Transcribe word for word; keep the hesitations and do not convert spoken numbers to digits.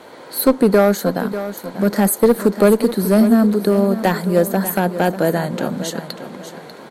صبح بیدار شدم با تصویر فوتبالی که تو ذهنم بود و ده یازده ساعت بعد باید انجام میشد.